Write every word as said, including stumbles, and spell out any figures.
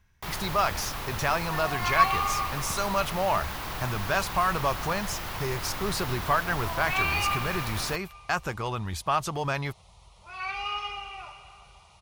sixty bucks, Italian leather jackets, and so much more. And the best part about Quince, they exclusively partner with factories committed to safe, ethical, and responsible manufacturing.